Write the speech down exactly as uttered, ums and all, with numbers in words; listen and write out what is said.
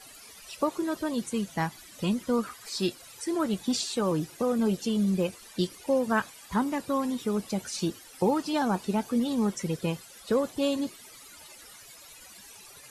帰国の途に就いた遣唐副使、津森吉祥一党の一員で、一行が丹羅島に漂着し、王子屋は気楽人を連れて、朝廷に